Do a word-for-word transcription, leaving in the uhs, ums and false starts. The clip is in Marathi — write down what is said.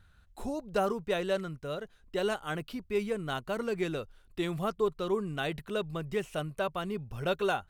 खूप दारू प्यायल्यानंतर त्याला आणखी पेय नाकारलं गेलं तेव्हा तो तरुण नाईटक्लबमध्ये संतापानी भडकला.